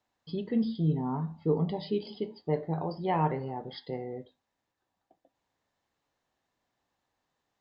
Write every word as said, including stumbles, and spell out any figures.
Teak in China für unterschiedliche Zwecke aus Jade hergestellt.